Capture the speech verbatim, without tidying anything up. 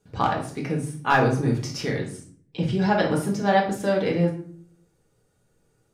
Pause, because I was moved to tears. If you haven't listened to that episode, it is